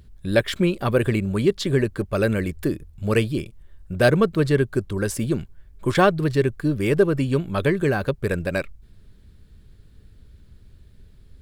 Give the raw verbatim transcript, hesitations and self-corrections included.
லக்ஷ்மி அவர்களின் முயற்சிகளுக்கு பலனளித்து முறையே தர்மத்வஜருக்கு துளசியும் குஷாத்வஜருக்கு வேதவதியும் மகள்களாகப் பிறந்தனர்.